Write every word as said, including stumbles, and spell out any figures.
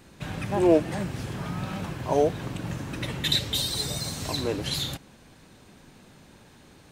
No. Auch. Auch Welle.